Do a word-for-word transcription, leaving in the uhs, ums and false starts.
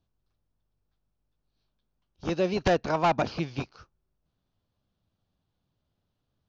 Ядовитая трава большевик.